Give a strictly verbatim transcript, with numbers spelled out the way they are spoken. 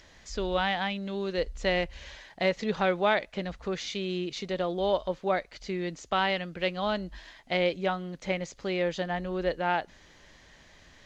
So I, I know that uh, uh, through her work, and of course she, she did a lot of work to inspire and bring on uh, young tennis players, and I know that that